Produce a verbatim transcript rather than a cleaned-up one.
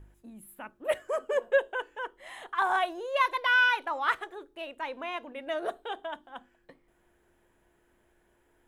อีสัตว์เออเยี่ยก็ได้แต่ว่าคือเกรงใจแม่กูนิดนึง